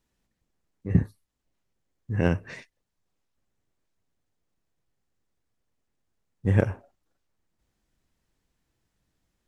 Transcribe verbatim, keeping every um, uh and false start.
Dạ. Dạ.